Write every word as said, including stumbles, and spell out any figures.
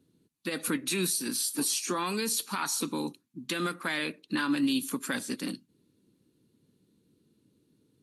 that produces the strongest possible Democratic nominee for president.